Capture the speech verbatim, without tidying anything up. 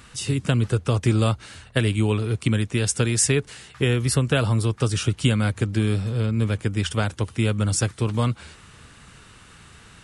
Itt említette Attila, elég jól kimeríti ezt a részét, viszont elhangzott az is, hogy kiemelkedő növekedést vártok ti ebben a szektorban.